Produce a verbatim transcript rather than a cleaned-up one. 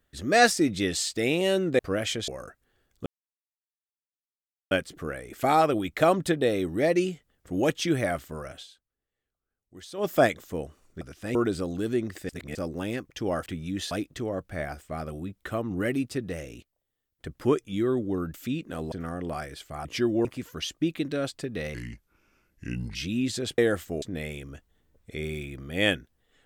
His messages stand the precious for. Let's pray. Father, we come today ready for what you have for us. We're so thankful that the word is a living thing. It's a lamp to our to use, light to our path. Father, we come ready today to put your word feet in our lives, Father. It's your word. Thank you for speaking to us today. In Jesus' therefore name, amen.